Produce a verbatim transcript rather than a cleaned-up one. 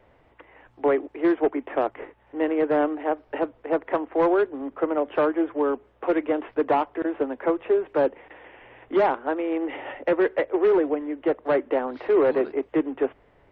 boy, here's what we took. Many of them have, have, have come forward, and criminal charges were put against the doctors and the coaches. But, yeah, I mean, every, really, when you get right down to it, it, it didn't just